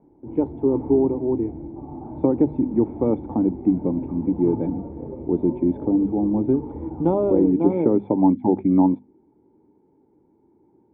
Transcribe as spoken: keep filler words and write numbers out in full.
just to a broader audience. So I guess your first kind of debunking video then was a juice cleanse one, was it? No, Where you no. just show someone talking non